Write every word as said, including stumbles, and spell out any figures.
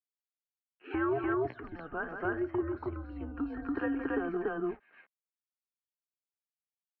Es una base de conocimiento centralizado.